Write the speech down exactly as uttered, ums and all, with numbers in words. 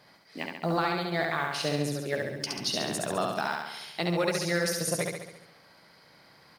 Yeah. Aligning your actions with your intentions. I love that. And what is your specific